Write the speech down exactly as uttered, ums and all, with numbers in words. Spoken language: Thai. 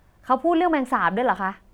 เขาพูดเรื่องแมงสาบด้วยเหรอคะ